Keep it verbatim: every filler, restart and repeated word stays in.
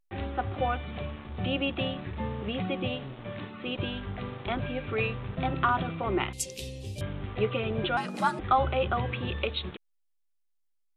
supports D V D, V C D, C D, M P three, and other formats. You can enjoy ten eighty p H D